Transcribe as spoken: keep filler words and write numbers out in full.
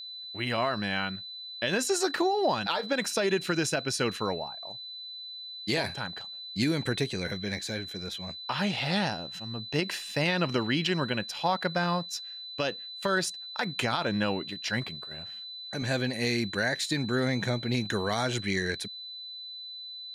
We are, man. And this is a cool one. I've been excited for this episode for a while. Yeah. Long time coming. You in particular have been excited for this one. I have. I'm a big fan of the region we're going to talk about. But first, I got to know what you're drinking, Griff. I'm having a Braxton Brewing Company garage beer. It's a